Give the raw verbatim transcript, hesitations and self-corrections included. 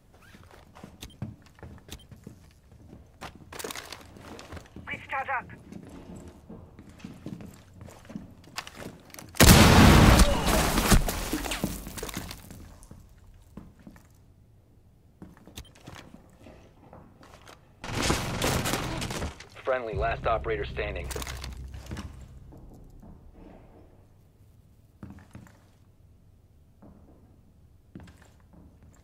Please charge up. Friendly, last operator standing.